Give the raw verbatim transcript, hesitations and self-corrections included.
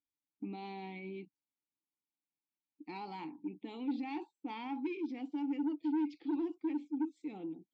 Mas, ah lá, então já sabe já sabe exatamente como as coisas funcionam.